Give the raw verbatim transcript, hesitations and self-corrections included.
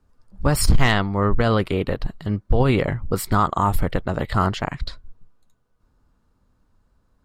West Ham were relegated and Bowyer was not offered another contract.